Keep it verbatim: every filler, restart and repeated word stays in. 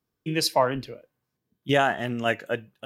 this far into it. Yeah, and like a,